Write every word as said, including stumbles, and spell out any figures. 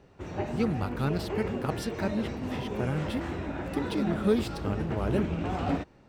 یم مکانس پیٹھ قبضہٕ کرنٕچ کوشش کران چھ تم چھ رہٲیش ژھانڈن والین